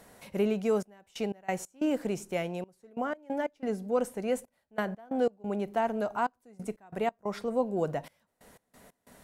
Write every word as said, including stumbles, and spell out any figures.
Религиозные общины России, христиане и мусульмане, начали сбор средств на данную гуманитарную акцию с декабря прошлого года.